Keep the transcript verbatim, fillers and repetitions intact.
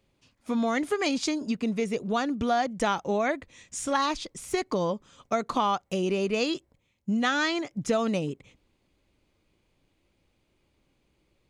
For more information, you can visit oneblood.org slash sickle or call eight eight eight, nine, donate.